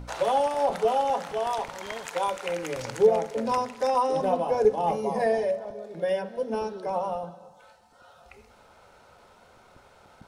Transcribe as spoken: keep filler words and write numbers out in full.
वाह वाह वाह, क्या कहेंगे। वो अपना काम करती है, मैं अपना काम।